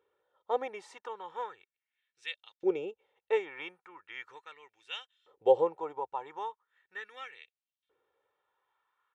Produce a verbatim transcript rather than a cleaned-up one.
আমি নিশ্চিত নহয় যে আপুনি এই ঋণটোৰ দীৰ্ঘকালৰ বোজা বহন কৰিব পাৰিব নে নোৱাৰে।